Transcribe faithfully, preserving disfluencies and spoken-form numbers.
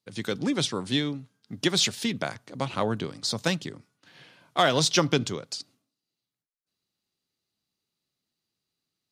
if you could leave us a review, and give us your feedback about how we're doing. So thank you. All right, let's jump into it.